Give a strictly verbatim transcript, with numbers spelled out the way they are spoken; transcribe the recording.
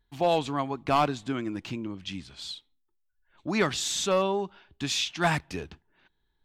revolves around what God is doing in the kingdom of Jesus. We are so distracted